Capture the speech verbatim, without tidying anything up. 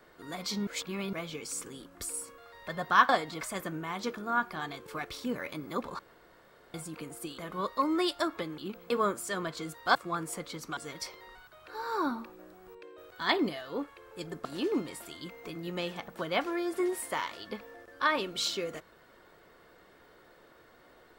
Legendary treasure sleeps, but the box has a magic lock on it for a pure and noble. As you can see, that will only open you. It won't so much as buff one such as it. Oh. I know. If the you, Missy, then you may have whatever is inside. I am sure that